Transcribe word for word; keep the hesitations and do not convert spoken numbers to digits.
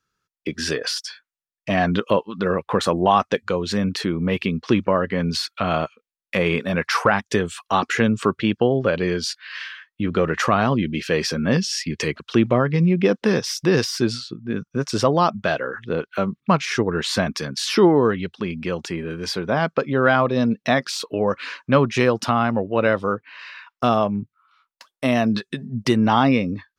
exist. And uh, there are, of course, a lot that goes into making plea bargains uh, a an attractive option for people. That is, you go to trial, you be facing this. You take a plea bargain, you get this. This is this is a lot better. The, a much shorter sentence. Sure, you plead guilty to this or that, but you're out in X or no jail time or whatever. Um, and denying